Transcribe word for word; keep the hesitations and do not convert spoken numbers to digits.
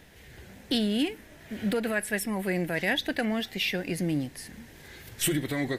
И до двадцать восьмого января что-то может еще измениться. Судя по тому, как